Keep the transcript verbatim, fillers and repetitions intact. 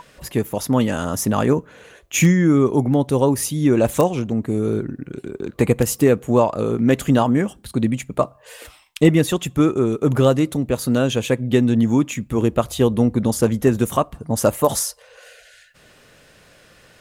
parce que forcément il y a un scénario. Tu euh, augmenteras aussi euh, la forge, donc euh, le, ta capacité à pouvoir euh, mettre une armure, parce qu'au début tu peux pas. Et bien sûr, tu peux euh, upgrader ton personnage à chaque gain de niveau. Tu peux répartir donc dans sa vitesse de frappe, dans sa force.